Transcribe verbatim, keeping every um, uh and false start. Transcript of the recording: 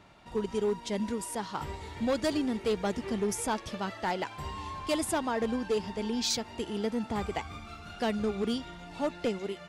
ಕುಳಿತಿರೋ ಜನರು ಸಹ ಮೊದಲಿನಂತೆ ಬದುಕಲು ಸಾಧ್ಯವಾಗ್ತಾ ಇಲ್ಲ. ಕೆಲಸ ಮಾಡಲು ದೇಹದಲ್ಲಿ ಶಕ್ತಿ ಇಲ್ಲದಂತಾಗಿದೆ. ಕಣ್ಣು ಉರಿ, ಹೊಟ್ಟೆ ಉರಿ.